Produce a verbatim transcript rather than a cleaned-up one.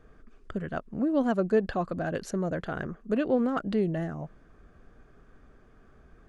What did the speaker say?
Put it up. We will have a good talk about it some other time, but it will not do now.